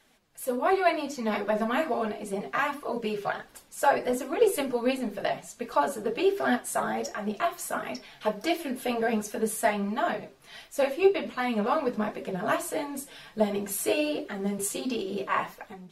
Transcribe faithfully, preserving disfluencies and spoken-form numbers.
So why do I need to know whether my horn is in F or B flat? So there's a really simple reason for this, because the B flat side and the F side have different fingerings for the same note. So if you've been playing along with my beginner lessons, learning C and then C, D, E, F and